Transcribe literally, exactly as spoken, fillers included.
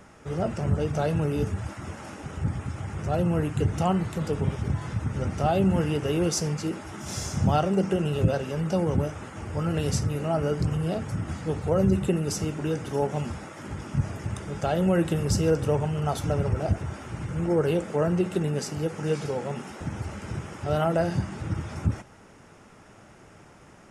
இதுதான் தமிழை தாய்மொழி. தாய்மொழிக்குத்தான் முக்கியத்துவம் கொடுக்குது. இந்த தாய்மொழியை தயவு செஞ்சு மறந்துட்டு நீங்கள் வேறு எந்த ஒரு ஒன்று நீங்கள் செஞ்சீங்கன்னா அதாவது நீங்கள் உங்கள் குழந்தைக்கு நீங்கள் செய்யக்கூடிய துரோகம். தாய்மொழிக்கு நீங்கள் செய்கிற துரோகம்னு நான் சொல்ல விரும்பலை, உங்களுடைய குழந்தைக்கு நீங்கள் செய்யக்கூடிய துரோகம். அதனால்